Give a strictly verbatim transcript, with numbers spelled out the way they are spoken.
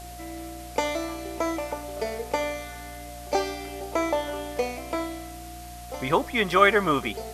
We hope you enjoyed our movie.